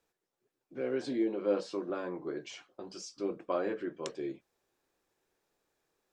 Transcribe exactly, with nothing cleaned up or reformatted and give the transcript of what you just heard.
There is a universal language understood by everybody.